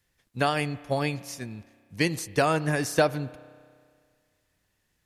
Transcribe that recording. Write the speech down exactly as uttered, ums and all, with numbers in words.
nine points, and Vince Dunn has seven